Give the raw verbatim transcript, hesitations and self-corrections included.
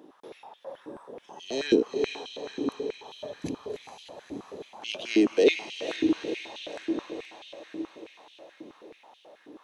Yeah. Big head, baby.